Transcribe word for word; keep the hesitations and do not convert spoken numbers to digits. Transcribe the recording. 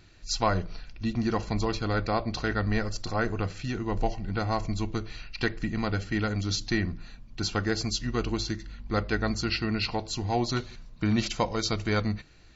zwei. Liegen jedoch von solcherlei Datenträgern mehr als drei oder vier über Wochen in der Hafensuppe, steckt wie immer der Fehler im System. Des Vergessens überdrüssig bleibt der ganze schöne Schrott zu Hause, will nicht veräußert werden,